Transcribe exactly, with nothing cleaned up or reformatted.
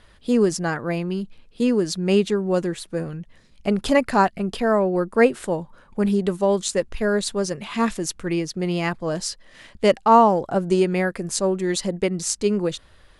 He was not Raymie, he was Major Wutherspoon, and Kennicott and Carol were grateful when he divulged that Paris wasn't half as pretty as Minneapolis, that all of the American soldiers had been distinguished,